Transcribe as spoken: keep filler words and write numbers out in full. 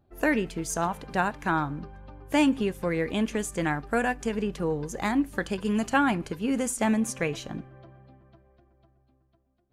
thirty-two soft dot com. Thank you for your interest in our productivity tools and for taking the time to view this demonstration.